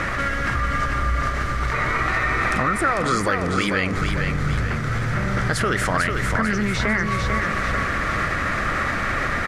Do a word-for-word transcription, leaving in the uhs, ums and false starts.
I wonder if they're all just like leaving. leaving. That's really funny. That's really funny. Comes a new share.